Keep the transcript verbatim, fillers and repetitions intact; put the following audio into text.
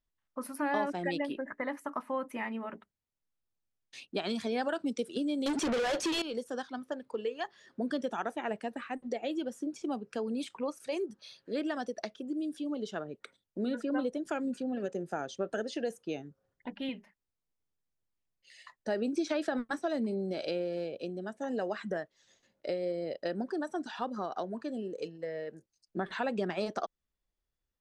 خصوصا اه، انا بتكلم في فهماكي. اختلاف ثقافات يعني برضو. يعني خلينا برك متفقين ان انت دلوقتي لسه داخله مثلا الكليه، ممكن تتعرفي على كذا حد عادي، بس انت ما بتكونيش كلوز فريند غير لما تتاكدي مين فيهم اللي شبهك، ومين فيهم اللي بالظبط. تنفع ومين فيهم اللي ما تنفعش، ما بتاخديش ريسك يعني. اكيد. طيب انت شايفه مثلا ان آه ان مثلا لو واحده آه آه، ممكن مثلا صحابها او ممكن ال- ال- المرحله الجامعيه